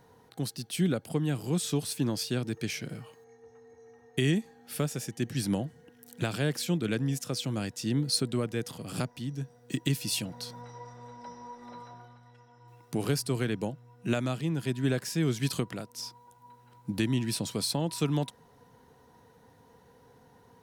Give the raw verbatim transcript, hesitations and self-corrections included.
constitue la première ressource financière des pêcheurs. Et, face à cet épuisement, la réaction de l'administration maritime se doit d'être rapide et efficiente. Pour restaurer les bancs, la marine réduit l'accès aux huîtres plates. Dès mille huit cent soixante, seulement